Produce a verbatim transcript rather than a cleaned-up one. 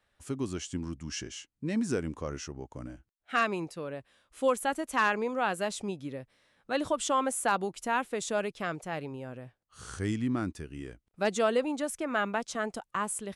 و گذاشتیم رو دوشش. نمیذاریم کارشو بکنه. همینطوره. فرصت ترمیم رو ازش میگیره. ولی خب شام سبکتر فشار کمتری میاره. خیلی منطقیه. و جالب اینجاست که منبع چند تا اصل